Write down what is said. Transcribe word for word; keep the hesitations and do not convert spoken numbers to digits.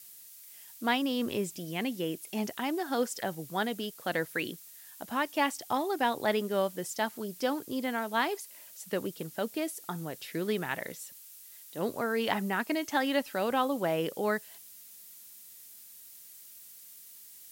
My name is Deanna Yates, and I'm the host of Wanna Be Clutter-Free, a podcast all about letting go of the stuff we don't need in our lives so that we can focus on what truly matters. Don't worry, I'm not going to tell you to throw it all away or